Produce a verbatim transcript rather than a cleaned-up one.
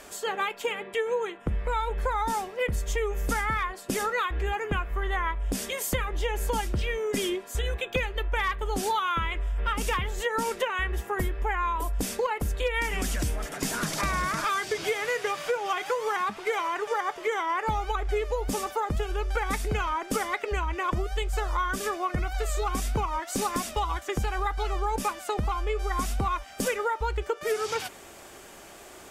Said I can't do it. Oh, Carl, it's too fast. You're not good enough for that. You sound just like Judy, so you can get in the back of the line. I got zero dimes for you, pal. Let's get it. Uh, I'm beginning to feel like a rap god, rap god. All my people from the front to the back nod, back nod. Now who thinks their arms are long enough to slap box, slap box? They said I rap like a robot, so call me rap bot. Free to rap like a computer machine.